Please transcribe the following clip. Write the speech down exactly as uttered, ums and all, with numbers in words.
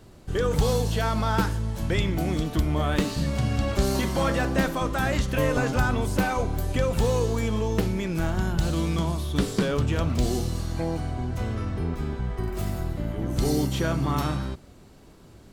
Eu vou te amar bem muito mais, que pode até faltar estrelas lá no céu, que eu vou iluminar o nosso céu de amor. Eu vou te amar